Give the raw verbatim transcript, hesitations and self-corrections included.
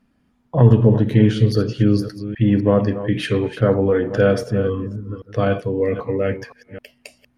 All the publications that used Peabody Picture vocabulary test in the title were collective.